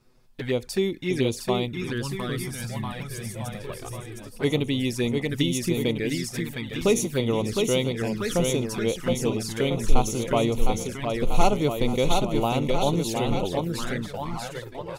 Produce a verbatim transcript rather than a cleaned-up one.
If you have two, easier is fine. Easier is fine. We're going to be using we're going to be these two fingers. These two fingers. Place a finger on the string and press into it until the string passes by your finger. The pad of your finger should land on the string below.